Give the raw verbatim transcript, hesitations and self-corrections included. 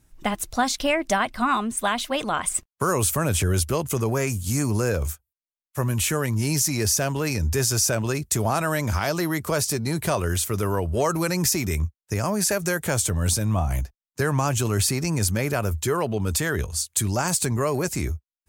That's plushcare.com slash weight loss. Burrow's furniture is built for the way you live. From ensuring easy assembly and disassembly to honoring highly requested new colors for their award-winning seating, they always have their customers in mind. Their modular seating is made out of durable materials to last and grow with you.